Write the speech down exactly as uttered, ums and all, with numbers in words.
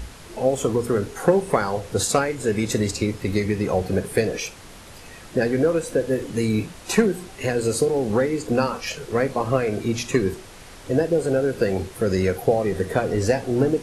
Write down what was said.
also go through and profile the sides of each of these teeth to give you the ultimate finish. Now you'll notice that the, the tooth has this little raised notch right behind each tooth, and that does another thing for the quality of the cut, is that limits